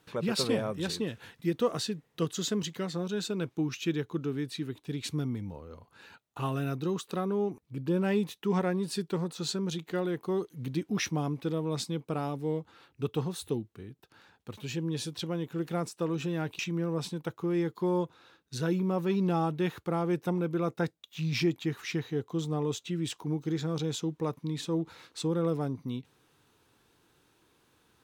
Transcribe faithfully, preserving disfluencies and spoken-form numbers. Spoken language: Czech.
Jasně, to jasně. Je to asi to, co jsem říkal, samozřejmě se nepouštět jako do věcí, ve kterých jsme mimo, jo. Ale na druhou stranu, kde najít tu hranici toho, co jsem říkal, jako kdy už mám teda vlastně právo do toho vstoupit, protože mně se třeba několikrát stalo, že nějaký měl vlastně takový jako zajímavý nádech, právě tam nebyla ta tíže těch všech jako znalostí výzkumu, které samozřejmě jsou platný, jsou, jsou relevantní.